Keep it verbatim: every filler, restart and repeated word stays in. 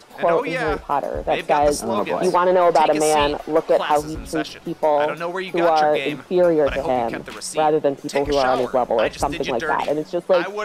quote oh, yeah. in Harry Potter that says, oh, you want to know about Take a man, a look at how he treats people I don't know where you who got are game, inferior to him, rather than people Take who are on his level, or something like that. And it's just like,